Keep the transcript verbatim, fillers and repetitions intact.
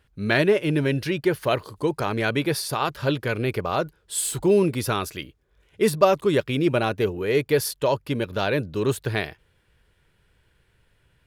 میں نے انوینٹری کے فرق کو کامیابی کے ساتھ حل کرنے کے بعد سکون کی سانس لی، اس بات کو یقینی بناتے ہوئے کہ اسٹاک کی مقداریں درست ہیں۔